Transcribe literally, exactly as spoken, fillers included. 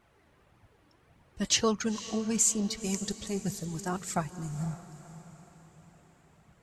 The children always seem to be able to play with them without frightening them.